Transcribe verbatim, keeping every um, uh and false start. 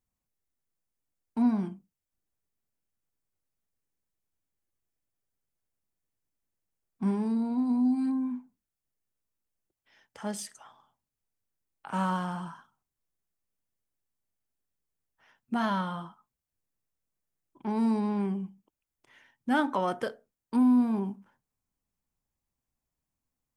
うん。うーん。確か。ああ。まあ、うんうん。なんかわた、うん。